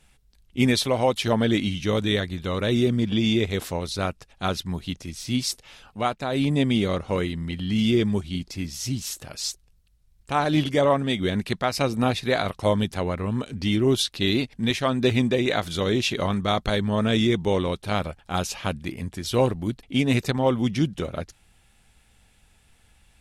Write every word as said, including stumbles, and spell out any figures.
این اصلاحات شامل ایجاد یک اداره ملی حفاظت از محیط زیست و تعیین معیارهای ملی محیط زیست است. تحلیلگران میگویند که پس از نشر ارقام تورم دیروز که نشان دهنده افزایش آن به پیمانه بالاتر از حد انتظار بود، این احتمال وجود دارد